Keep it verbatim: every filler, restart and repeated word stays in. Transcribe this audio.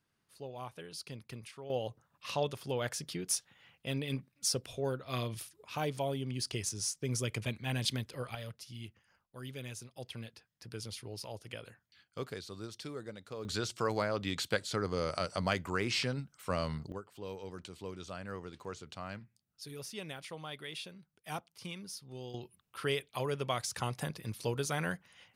flow authors can control how the flow executes, and in support of high volume use cases, things like event management or I O T, or even as an alternate to business rules altogether. Okay, so those two are going to coexist for a while. Do you expect sort of a, a migration from workflow over to Flow Designer over the course of time? So you'll see a natural migration. App teams will create out-of-the-box content in Flow Designer,